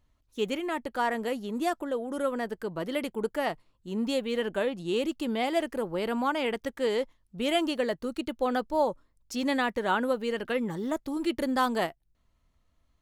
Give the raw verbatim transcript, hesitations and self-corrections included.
எதிரி நாட்டுக்காரங்க இந்தியாக்குள்ள ஊடுருவுனதுக்கு பதிலடி குடுக்க, இந்திய வீரர்கள் ஏரிக்கு மேல இருக்கற உயரமான இடத்துக்கு பீரங்கிகள தூக்கிட்டுப் போனப்போ, சீன நாட்டு ராணுவ வீரர்கள் நல்லா தூங்கிட்டு இருந்தாங்க.